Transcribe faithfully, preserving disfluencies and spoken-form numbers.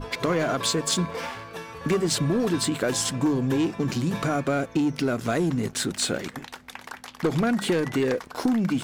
Steuer absetzen, wird es Mode, sich als Gourmet und Liebhaber edler Weine zu zeigen. Doch mancher, der kundig